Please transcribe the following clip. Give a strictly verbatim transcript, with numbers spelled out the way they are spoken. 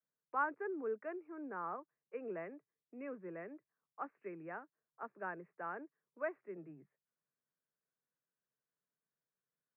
پانٛژن مُلکن ہُنٛد ناو England, New Zealand, Australia, Afghanistan, West Indies.